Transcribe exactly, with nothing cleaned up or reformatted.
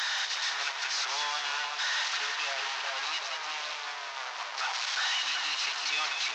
primera persona, creo que ahí, ahí es donde, y, y gestión.